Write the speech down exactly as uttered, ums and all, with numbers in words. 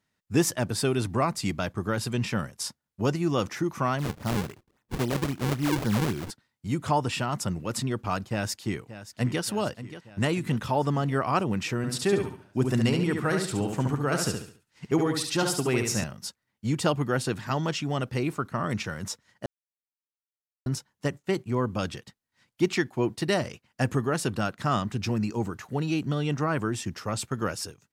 This episode is brought to you by Progressive Insurance. Whether you love true crime or comedy, celebrity interviews or news, you call the shots on what's in your podcast queue. And guess what? Now you can call them on your auto insurance too with the Name Your Price tool from Progressive. It works just the way it sounds. You tell Progressive how much you want to pay for car insurance and that fit your budget. Get your quote today at progressive dot com to join the over twenty-eight million drivers who trust Progressive.